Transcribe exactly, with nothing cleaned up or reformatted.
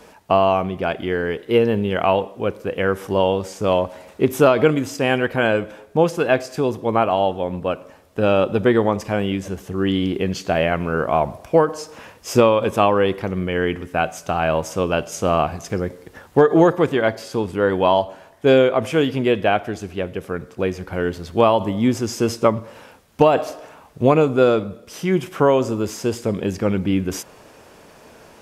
Um, you got your in and your out with the airflow. So it's uh, going to be the standard kind of, most of the X tools, well, not all of them, but the, the bigger ones kind of use the three inch diameter um, ports. So it's already kind of married with that style. So that's, uh, it's going to work, work with your X tools very well. The, I'm sure you can get adapters if you have different laser cutters as well to use this system. But one of the huge pros of this system is going to be the